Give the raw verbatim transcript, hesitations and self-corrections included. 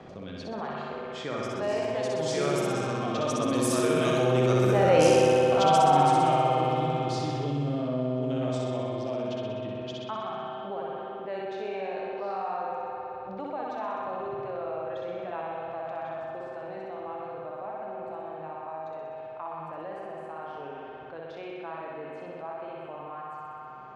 Exatamente. Não mais. Și astăzi. Și astăzi. Aceasta mensare comunicată. Aceasta menționată inclusiv în punerea sub acuzare celor privești. Aha, bun. Deci, după ce a apărut președintele la momentul acela și a spus că nu este normal, pentru că foarte mulți oameni de afaceri au înțeles mesajul că cei care dețin toate informații